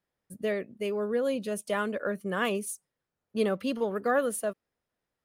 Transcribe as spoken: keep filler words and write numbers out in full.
They're they were really just down to earth nice, you know, people regardless of